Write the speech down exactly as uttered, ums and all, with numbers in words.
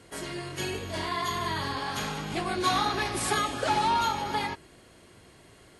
There were moments of gold.